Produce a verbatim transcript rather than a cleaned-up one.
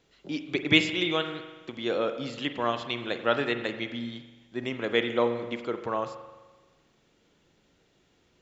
It, ba- basically, you want to be a easily pronounced name, like rather than like maybe the name like very long, difficult to pronounce.